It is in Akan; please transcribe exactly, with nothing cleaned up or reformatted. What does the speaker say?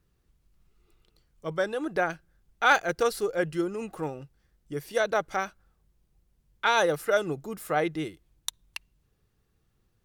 Ɔbɛnem da a ɛtɔ so aduonu nkron yɛ fiada pa a yɛfrɛ no Good Friday.